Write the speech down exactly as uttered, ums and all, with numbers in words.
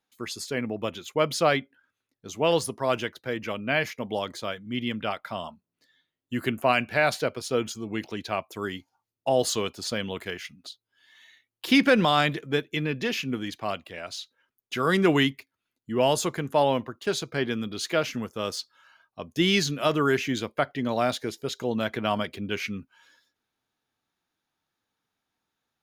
for Sustainable Budget's website, as well as the projects page on national blog site medium dot com. You can find past episodes of the weekly Top three also at the same locations. Keep in mind that in addition to these podcasts, during the week, you also can follow and participate in the discussion with us of these and other issues affecting Alaska's fiscal and economic condition